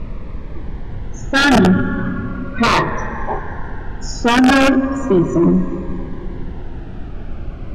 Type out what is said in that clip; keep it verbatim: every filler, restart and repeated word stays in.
Sunny, hot, summer season.